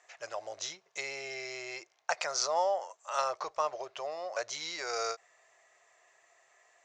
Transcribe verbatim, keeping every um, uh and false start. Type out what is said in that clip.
la Normandie. Et à quinze ans, un copain breton a dit euh,